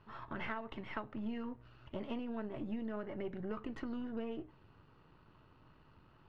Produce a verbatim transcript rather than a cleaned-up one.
on how it can help you and anyone that you know that may be looking to lose weight.